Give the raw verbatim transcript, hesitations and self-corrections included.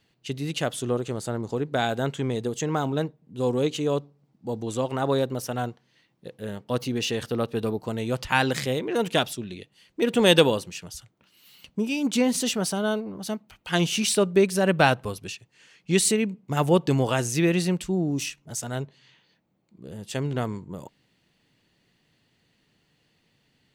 که دیدی کپسولا رو که مثلا میخوری بعدن توی معده، چون معمولا داروهایی که یا با بزاق نباید مثلا قاطی بشه اختلاط پیدا بکنه یا تلخه میرن تو کپسول دیگه، میره تو معده باز میشه. مثلا میگه این جنسش مثلا مثلا پنج شش ساعت بگذره بعد باز بشه، یه سری مواد مغذی بریزیم توش، مثلا چه میدونم